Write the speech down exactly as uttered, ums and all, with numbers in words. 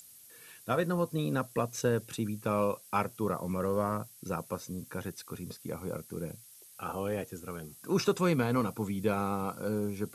Dávid Novotný na place přivítal Artura Omarova, zápasníka řecko-římský. Ahoj, Arture. Ahoj, já tě zdravím. Už to tvoje jméno napovídá, že